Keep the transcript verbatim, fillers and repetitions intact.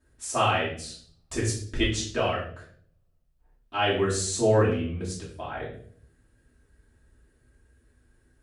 Sides, 'tis pitch dark. I were sorely mystified.